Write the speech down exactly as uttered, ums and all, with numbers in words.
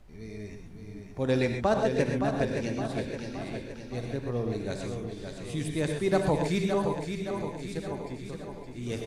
eh, por el empate termina perdiendo, pierde por obligación. Si usted aspira poquito, poquito, poquito, poquito, y